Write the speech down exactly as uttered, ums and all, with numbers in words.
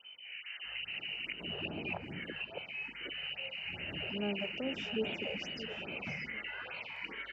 Многоточие через три.